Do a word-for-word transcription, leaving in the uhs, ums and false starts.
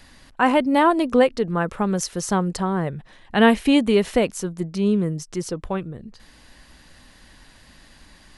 I had now neglected my promise for some time, and I feared the effects of the demon's disappointment.